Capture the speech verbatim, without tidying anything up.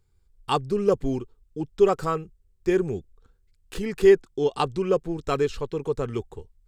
আব্দুল্লাহপুর, উত্তরাখান, তেরমুখ, খিলক্ষেত ও আব্দুল্লাহপুর তাদের সতর্কতার লক্ষ্য